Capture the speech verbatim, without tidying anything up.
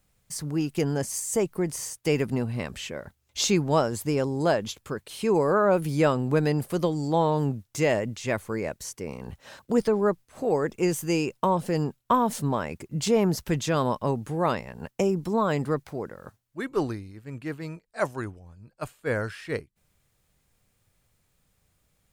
this week in the sacred state of New Hampshire. She was the alleged procurer of young women for the long-dead Jeffrey Epstein. With a report is the often off-mic James Pajama O'Brien, a blind reporter. We believe in giving everyone a fair shake.